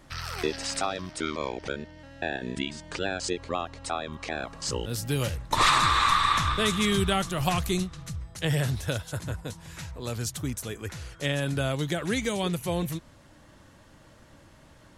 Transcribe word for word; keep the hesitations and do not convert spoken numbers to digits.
It's time to open Andy's Classic Rock Time Capsule. Let's do it. Thank you, Doctor Hawking. And uh, I love his tweets lately. And uh, we've got Rigo on the phone from...